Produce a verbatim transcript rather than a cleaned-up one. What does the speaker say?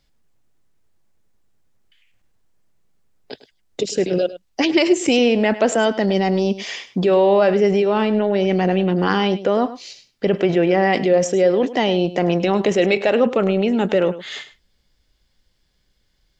Tu celular. Sí, me ha pasado también a mí. Yo a veces digo, ay, no voy a llamar a mi mamá y todo, pero pues yo ya, yo ya soy adulta y también tengo que hacerme cargo por mí misma, pero